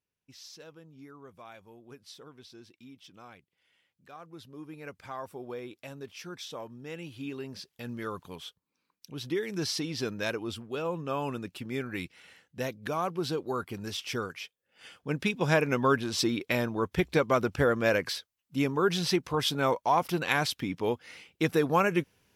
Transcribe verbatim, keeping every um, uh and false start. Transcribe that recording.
A seven-year revival with services each night. God was moving in a powerful way, and the church saw many healings and miracles. It was during this season that it was well known in the community that God was at work in this church. When people had an emergency and were picked up by the paramedics, the emergency personnel often asked people if they wanted to